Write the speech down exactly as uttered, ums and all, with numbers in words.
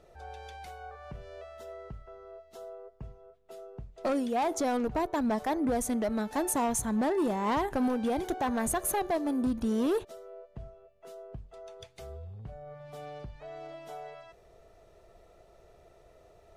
Oh iya, jangan lupa tambahkan dua sendok makan saus sambal ya. Kemudian kita masak sampai mendidih.